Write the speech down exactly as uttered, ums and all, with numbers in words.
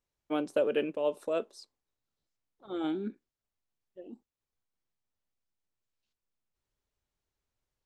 ones that would involve flips. Um, yeah.